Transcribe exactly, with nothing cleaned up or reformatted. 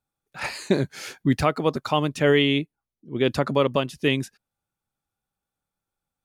we talk about the commentary. We're going to talk about a bunch of things.